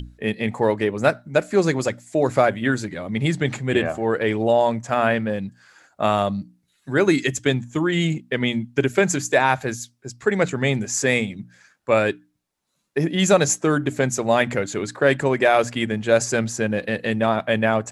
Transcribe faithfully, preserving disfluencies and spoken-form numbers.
in, in Coral Gables. That that feels like it was like four or five years ago. I mean, he's been committed yeah. for a long time, and um, really, it's been three. I mean, the defensive staff has has pretty much remained the same, but he's on his third defensive line coach. So it was Craig Kuligowski, then Jess Simpson, and, and now and now